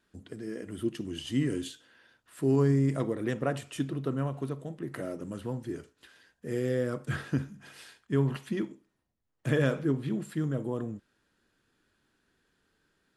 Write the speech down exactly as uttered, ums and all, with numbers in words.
eh, nos últimos dias foi. Agora, lembrar de título também é uma coisa complicada, mas vamos ver. É, eu vi, é, eu vi um filme agora, um